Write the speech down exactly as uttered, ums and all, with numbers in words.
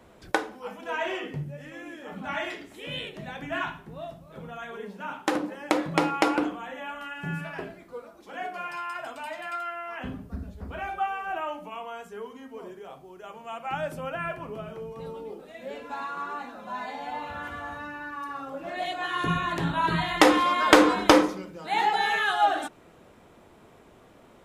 Afudai! Afudai! Tidak bila! Kamu dah lain boleh sudah. Lepas bayar, lepas bayar, lepas lawan seorang boleh dia apa dah memabah soleh buruan. Lepas bayar, lepas bayar.